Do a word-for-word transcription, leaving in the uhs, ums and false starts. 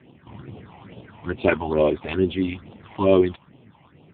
metabolized energy flow into